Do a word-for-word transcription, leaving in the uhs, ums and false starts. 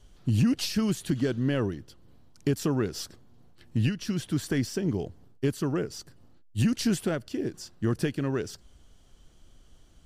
You choose to get married, it's a risk. You choose to stay single, it's a risk. You choose to have kids, you're taking a risk.